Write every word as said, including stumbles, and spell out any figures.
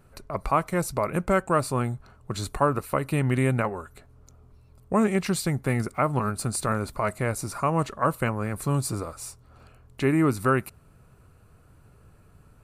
a podcast about Impact Wrestling, which is part of the Fight Game Media Network. One of the interesting things I've learned since starting this podcast is how much our family influences us. J D was very